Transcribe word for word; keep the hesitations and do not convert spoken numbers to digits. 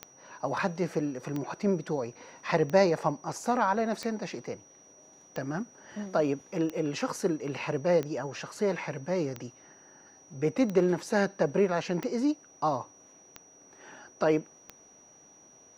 او حد في في المحيطين بتوعي حربايه فمأثره عليا نفسيا، ده شيء تاني. تمام؟ مم. طيب الشخص الحربايه دي او الشخصيه الحربايه دي بتدي لنفسها التبرير عشان تأذي؟ اه. طيب